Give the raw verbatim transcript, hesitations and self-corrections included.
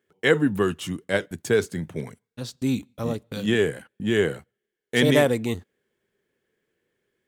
every virtue at the testing point. That's deep. I like that. Yeah, yeah. And Say then, that again.